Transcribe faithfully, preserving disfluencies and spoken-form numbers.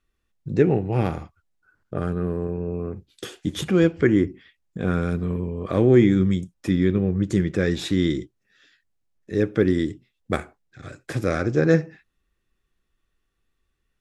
でもまあ、あのー一度やっぱり、あのー青い海っていうのも見てみたいし、やっぱり、まあ、ただあれだね、